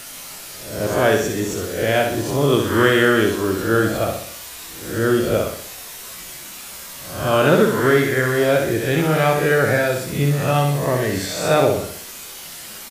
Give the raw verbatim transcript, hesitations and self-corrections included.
That's why it's, it's a bad, it's one of those gray areas where it's very tough. Very tough. Uh, another gray area, if anyone out there has income from a settlement,